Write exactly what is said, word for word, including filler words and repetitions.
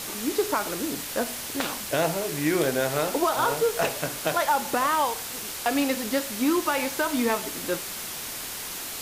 You just talking to me. That's, you know. Uh-huh, you and uh-huh. Well, uh-huh. I'm just, like, about, I mean, is it just you by yourself? You have the